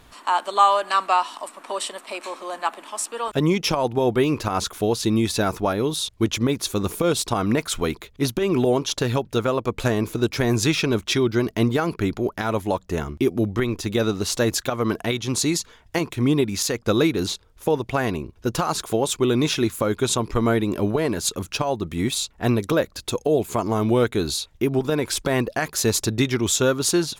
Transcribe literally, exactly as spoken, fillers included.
Uh, the lower number of proportion of people who end up in hospital. A new child wellbeing task force in New South Wales, which meets for the first time next week, is being launched to help develop a plan for the transition of children and young people out of lockdown. It will bring together the state's government agencies and community sector leaders for the planning. The task force will initially focus on promoting awareness of child abuse and neglect to all frontline workers. It will then expand access to digital services